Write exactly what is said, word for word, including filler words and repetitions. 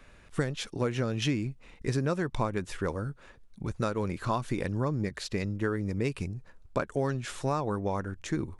French L'Agence is another potted thriller with not only coffee and rum mixed in during the making, but orange flower water too.